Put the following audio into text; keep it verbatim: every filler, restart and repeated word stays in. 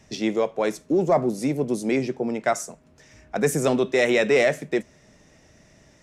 após uso abusivo dos meios de comunicação. A decisão do T R E D F teve